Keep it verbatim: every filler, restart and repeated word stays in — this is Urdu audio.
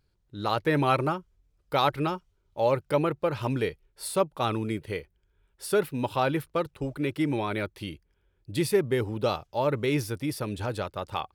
لاتیں مارنا، کاٹنا اور کمر پر حملے سب قانونی تھے، صرف مخالف پر تھوکنے کی ممانعت تھی، جسے بے ہودہ اور بے عزتی سمجھا جاتا تھا۔